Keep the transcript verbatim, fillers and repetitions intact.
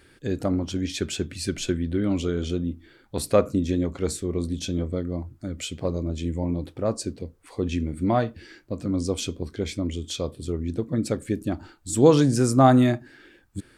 Tam oczywiście przepisy przewidują, że jeżeli ostatni dzień okresu rozliczeniowego przypada na dzień wolny od pracy, to wchodzimy w maj. Natomiast zawsze podkreślam, że trzeba to zrobić do końca kwietnia, złożyć zeznanie